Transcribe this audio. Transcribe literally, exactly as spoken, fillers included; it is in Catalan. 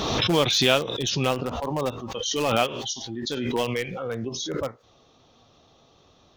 L'ús comercial és una altra forma de protecció legal que s'utilitza habitualment en la indústria per